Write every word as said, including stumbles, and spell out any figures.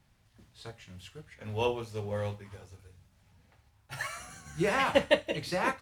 section of Scripture. And woe was the world because of it. Yeah, exactly.